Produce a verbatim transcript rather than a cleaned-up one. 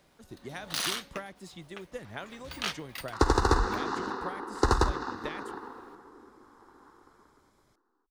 You have the joint practice, you do it then. How do you look at the joint practice? You have joint practices like that's